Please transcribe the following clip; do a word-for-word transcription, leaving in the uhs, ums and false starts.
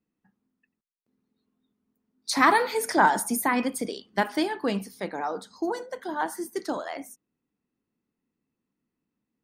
Chad and his class decided today that they are going to figure out who in the class is the tallest.